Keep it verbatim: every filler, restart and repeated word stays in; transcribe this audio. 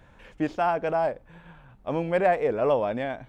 พิซซ่าก็ได้เอามึงไม่ได้ไดเอทแล้วเหรอวะเนี่ย